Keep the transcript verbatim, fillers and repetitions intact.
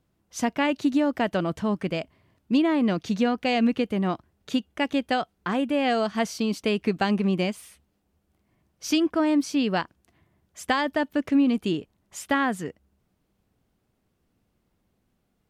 社会起業家とのトークで未来の起業家へ向けてのきっかけとアイデアを発信していく番組です。進行 エムシー はスタートアップコミュニティスターズ